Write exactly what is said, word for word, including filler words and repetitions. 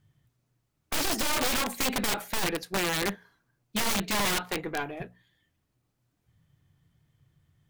I just don't, I don't think about food. It's weird. You really do not think about it.